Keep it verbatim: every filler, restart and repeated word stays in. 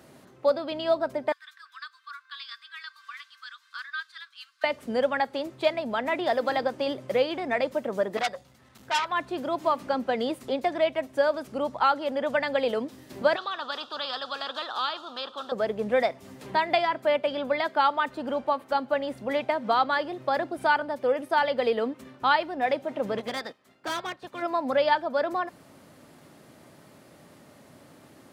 பொது விநியோக திட்டத்திற்கு உணவுப் பொருட்களை அதிக அளவு வழங்கி வரும் அருணாச்சலம் இம்பெக்ஸ் நிறுவனத்தின் சென்னை மண்ணடி அலுவலகத்தில் ரெய்டு நடைபெற்று வருகிறது. Kamakshi group of companies, integrated service group ஆகிய நிறுவனங்களிலும் வருமான வரித்துறை அலுவலர்கள் ஆய்வு மேற்கொண்டு வருகின்றனர். தண்டையார்பேட்டையில் உள்ள காமாட்சி குரூப் ஆஃப் கம்பெனிஸ் உள்ளிட்ட பாமாயில் பருப்பு சார்ந்த தொழிற்சாலைகளிலும் ஆய்வு நடைபெற்று வருகிறது. காமாட்சி குழுமம் முறையாக வருமான